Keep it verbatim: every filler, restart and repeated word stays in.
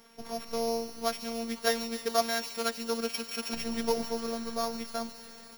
Właśnie mówi tajemny chyba miałeś wczoraj dobry szczyt, przeczuł się, bo ucho wylądowało mi tam.